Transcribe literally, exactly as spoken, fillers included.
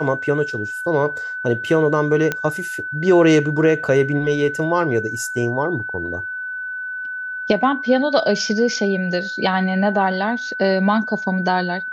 ama piyano çalışıyorsun ama hani piyanodan böyle hafif bir oraya bir buraya kayabilme yetin var mı ya da isteğin var mı bu konuda? Ya ben piyanoda aşırı şeyimdir. Yani ne derler? E, man kafamı derler.